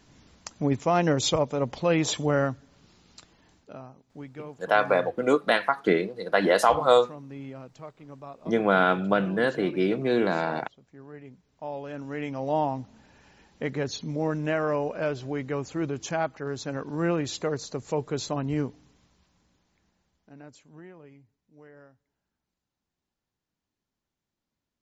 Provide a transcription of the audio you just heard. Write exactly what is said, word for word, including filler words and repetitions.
We find ourselves at a place where người ta về một cái nước đang phát triển thì người ta dễ sống hơn. Nhưng mà mình thì kiểu như là it gets more narrow as we go through the chapters, and it really starts to focus on you. And that's really where